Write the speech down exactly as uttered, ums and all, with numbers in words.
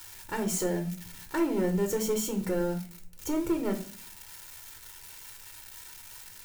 爱神、爱人的这些性格坚定的